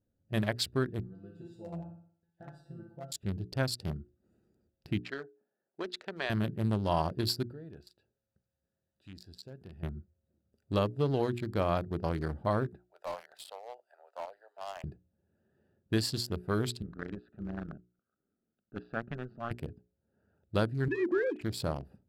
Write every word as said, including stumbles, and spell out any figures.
An expert in religious law asked him a question to test him. "Teacher, which commandment in the law is the greatest?" Jesus said to him, "Love the Lord your God with all your heart, with all your soul, and with all your mind. This is the first and greatest commandment. The second is like it. Love your neighbor as yourself.